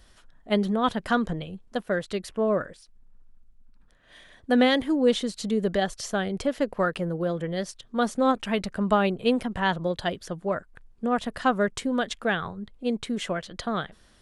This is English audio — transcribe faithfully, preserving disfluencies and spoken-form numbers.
and not accompany the first explorers. The man who wishes to do the best scientific work in the wilderness must not try to combine incompatible types of work, nor to cover too much ground in too short a time.